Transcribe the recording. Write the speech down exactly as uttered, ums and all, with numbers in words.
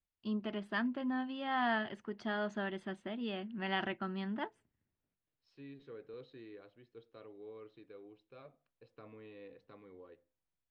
Interesante, no había escuchado sobre esa serie. ¿Me la recomiendas? Sí, sobre todo si has visto Star Wars y te gusta, está muy, está muy guay.